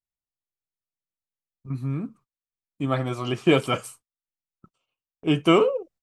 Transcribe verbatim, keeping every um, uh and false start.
Ujú. Imágenes religiosas. ¿Y tú?